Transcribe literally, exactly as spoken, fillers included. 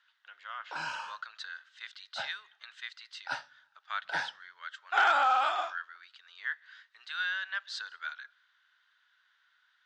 And I'm Josh. Welcome to fifty-two and fifty-two, a podcast where we watch one movie for every week in the year and do an episode about it.